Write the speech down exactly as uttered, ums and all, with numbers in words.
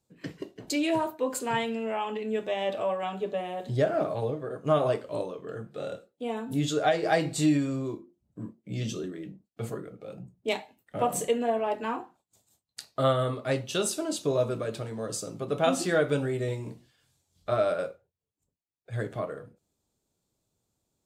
Do you have books lying around in your bed or around your bed? Yeah, all over. Not like all over, but yeah. Usually, I, I do usually read before I go to bed. Yeah. Um, What's in there right now? Um, I just finished Beloved by Toni Morrison, but the past mm-hmm. year I've been reading uh, Harry Potter.